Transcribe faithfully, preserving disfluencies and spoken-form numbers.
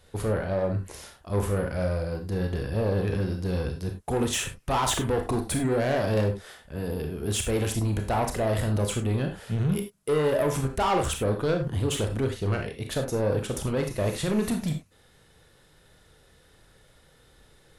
over, um, over uh, de, de, uh, de, de college basketbalcultuur, hè? Uh, uh, spelers die niet betaald krijgen en dat soort dingen. Mm-hmm. Uh, over betalen gesproken, een heel slecht bruggetje, maar ik zat, uh, ik zat van de week te kijken. Ze hebben natuurlijk die